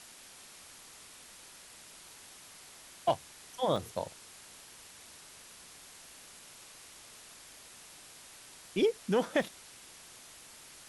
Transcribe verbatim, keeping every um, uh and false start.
あ、そうなんですか？えどうやって